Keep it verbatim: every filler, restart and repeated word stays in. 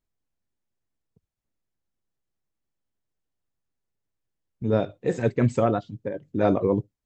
لا، اسأل كم سؤال عشان تعرف. لا لا، غلط.